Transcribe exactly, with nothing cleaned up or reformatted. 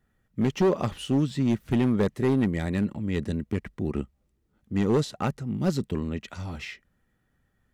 مےٚ چھُ افسوٗس زِ یہِ فِلم وٮ۪ترے نہٕ میانٮ۪ن اُمیدن پٮ۪ٹھ پوٗرٕ۔ مےٚ ٲس اتھ مزٕ تُلنٕچ آش۔